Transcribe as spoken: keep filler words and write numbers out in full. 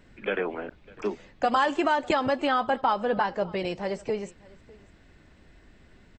डरे हुए हैं। तो कमाल की बात कि अमित यहाँ पर पावर बैकअप भी नहीं था, जिसकी वजह से